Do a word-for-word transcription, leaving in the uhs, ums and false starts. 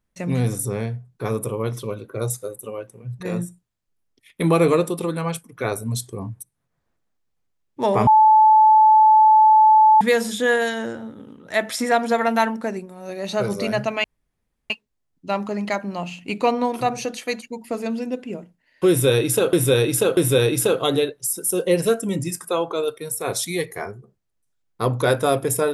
Sempre. Mas é, casa, trabalho, trabalho, casa, casa, trabalho, trabalho, É. casa. Embora agora estou a trabalhar mais por casa, mas pronto. Pá, Bom, às vezes eh, é precisamos de abrandar um bocadinho. Esta pois rotina é. também dá um bocadinho cabo de nós. E quando não estamos satisfeitos com o que fazemos, ainda pior. Pois é, isso é, pois é, isso é, pois é, isso é, olha, se- se- era exatamente isso que estava um bocado a pensar. Cheguei a casa, há um bocado estava a pensar